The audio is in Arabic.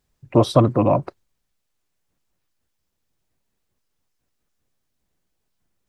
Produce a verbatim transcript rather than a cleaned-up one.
اتوصلت ببعض.